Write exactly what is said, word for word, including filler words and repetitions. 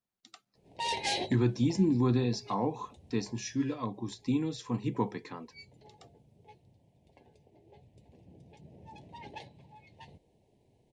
Über diesen wurde es auch dessen Schüler Augustinus von Hippo bekannt.